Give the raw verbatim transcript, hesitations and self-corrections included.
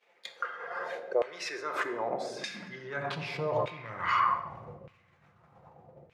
Parmi ses influences, il y a Kishore Kumar.